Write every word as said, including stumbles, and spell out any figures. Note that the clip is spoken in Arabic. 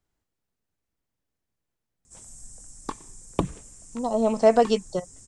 لا هي متعبة جدا.